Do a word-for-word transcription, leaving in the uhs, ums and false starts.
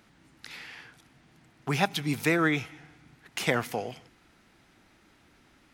We have to be very careful